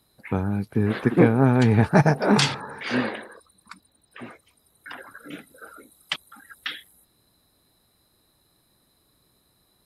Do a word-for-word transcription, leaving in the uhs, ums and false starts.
Pagkatakaya.